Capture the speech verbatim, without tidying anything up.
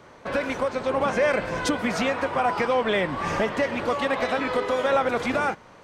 Los técnicos, eso no va a ser suficiente para que doblen. El técnico tiene que salir con toda la velocidad.